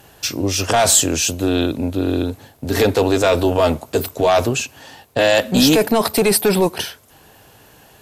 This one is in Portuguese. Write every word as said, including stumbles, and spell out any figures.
os rácios de, de, de rentabilidade do banco adequados. Uh, Mas e... que é que não retira isso dos lucros?